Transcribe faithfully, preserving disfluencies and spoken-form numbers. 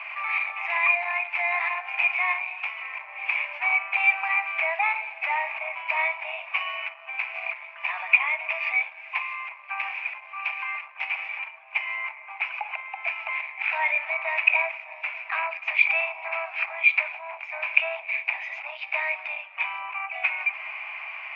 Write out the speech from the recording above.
Zwei Leute haben's geteilt, mit dem Rest der Welt, das ist ein Ding, aber keinem gefällt. Vor dem Mittagessen aufzustehen und frühstücken zu gehen, das ist nicht dein Ding.